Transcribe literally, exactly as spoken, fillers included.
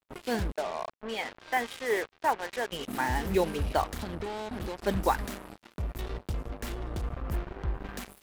份的面，但是在我们这里蛮有名的，很多很多分馆。